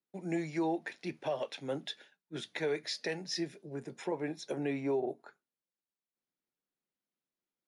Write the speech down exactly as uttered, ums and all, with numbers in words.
New York department was coextensive with the province of New York.